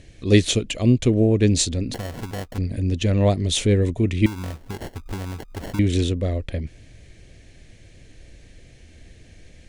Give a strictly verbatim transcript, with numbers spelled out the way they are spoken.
lead such untoward incidents are forgotten in the general atmosphere of good humour which the pianist diffuses about him.